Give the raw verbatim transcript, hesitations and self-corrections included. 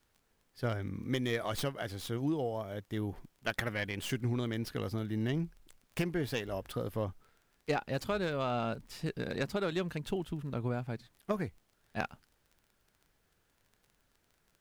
Så, øhm, men øh, og så, altså, så udover, at det jo, hvad kan der være, det er en sytten hundrede mennesker eller sådan noget lignende, ikke? Kæmpe sal at optræde for. Ja, jeg tror, det var, t- jeg tror, det var lige omkring to tusind, der kunne være, faktisk. Okay. Ja.